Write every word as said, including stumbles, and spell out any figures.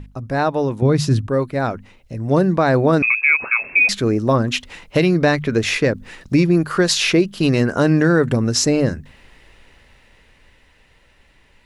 A babble of voices broke out, and one by one hastily launched, heading back to the ship, leaving Chris shaking and unnerved on the sand.